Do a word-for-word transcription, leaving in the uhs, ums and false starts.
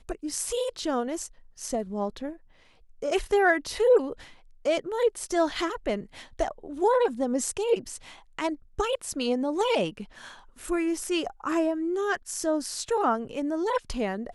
But you see, Jonas, said Walter, if there are two, it might still happen that one of them escapes and bites me in the leg. For you see, I am not so strong in the left hand